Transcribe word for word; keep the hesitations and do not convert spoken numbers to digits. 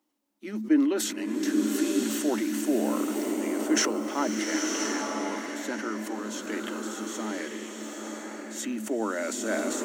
You've been listening to Feed forty-four, the official podcast of the Center for a Stateless Society. C four S S